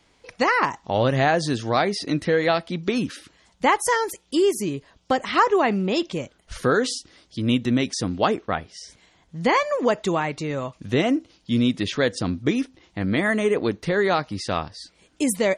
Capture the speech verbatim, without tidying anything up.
that? All it has is rice and teriyaki beef. That sounds easy, but how do I make it? First, you need to make some white rice. Then what do I do? Then you need to shred some beef and marinate it with teriyaki sauce. Is there